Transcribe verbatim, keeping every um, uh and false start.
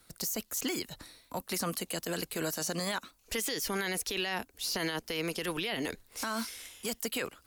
sexliv och liksom tycker att det är väldigt kul att testa nya. Precis, hon och hennes kille känner att det är mycket roligare nu. Ja, jättekul.